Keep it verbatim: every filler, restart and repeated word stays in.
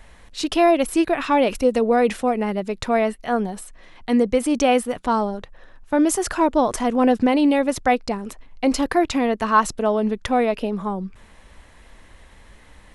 She carried a secret heartache through the worried fortnight of Victoria's illness and the busy days that followed, for Missus Carr-Boldt had one of many nervous breakdowns and took her turn at the hospital when Victoria came home.